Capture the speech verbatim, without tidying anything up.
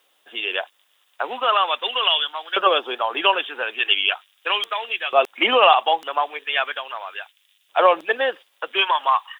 ရှိတယ်ဗျအခုကာလမှာသုံးဒေါ်လာမြန်မာငွေနဲ့တော့ပဲဆိုရင်တော့လေးဒေါ်လာရှစ်ဆယ်ဖြစ်နေပြီဗျကျွန်တော်တို့တောင်းနေတာကလေးဒေါ်လာအပေါင်းမြန်မာငွေနှစ်ရာပဲတောင်းတာပါဗျအဲ့တော့နှစ်နှစ်အတွင်းမှာမှ